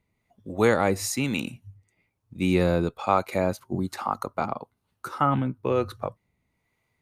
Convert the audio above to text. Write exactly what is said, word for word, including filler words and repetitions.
Where I See Me, the uh, the podcast where we talk about comic books, pop